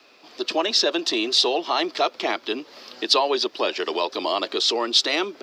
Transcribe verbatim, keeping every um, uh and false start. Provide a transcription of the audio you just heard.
the twenty seventeen Solheim Cup captain. It's always a pleasure to welcome Annika Sorenstam